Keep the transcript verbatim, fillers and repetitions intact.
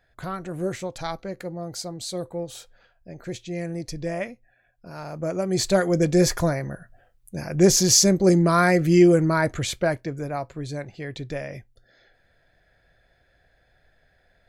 controversial topic among some circles in Christianity today. Uh, but let me start with a disclaimer. Now, this is simply my view and my perspective that I'll present here today.